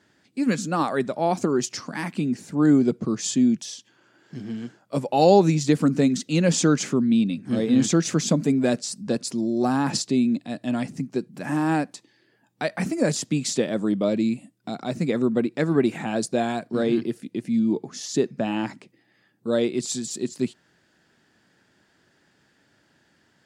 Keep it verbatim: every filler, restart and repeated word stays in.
even if it's not, right, the author is tracking through the pursuits mm-hmm. of all these different things in a search for meaning, right? Mm-hmm. In a search for something that's that's lasting. And I think that that, I, I think that speaks to everybody. I think everybody everybody has that, right? Mm-hmm. If if you sit back, right, it's just, it's the